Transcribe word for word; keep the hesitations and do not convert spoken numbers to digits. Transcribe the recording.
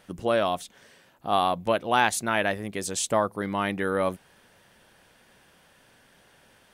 the playoffs. Uh, but last night, I think, is a stark reminder of